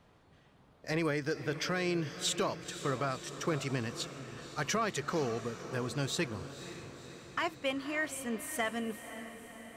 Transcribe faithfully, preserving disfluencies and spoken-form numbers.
Anyway, the, the train stopped for about twenty minutes. I tried to call, but there was no signal. I've been here since seven